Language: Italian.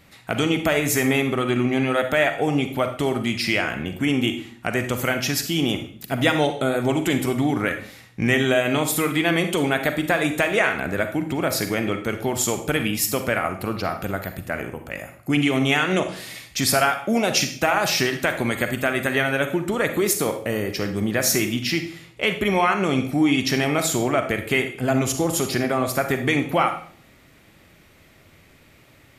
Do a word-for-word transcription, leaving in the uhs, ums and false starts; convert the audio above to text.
ad ogni paese membro dell'Unione Europea ogni quattordici anni. Quindi, ha detto Franceschini, abbiamo eh, voluto introdurre nel nostro ordinamento una capitale italiana della cultura, seguendo il percorso previsto peraltro già per la capitale europea. Quindi ogni anno ci sarà una città scelta come capitale italiana della cultura, e questo, è, cioè il duemilasedici, è il primo anno in cui ce n'è una sola, perché l'anno scorso ce n'erano state ben quattro.